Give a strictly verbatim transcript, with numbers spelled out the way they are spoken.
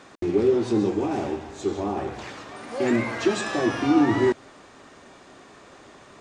Whales in the wild survive. And just by being here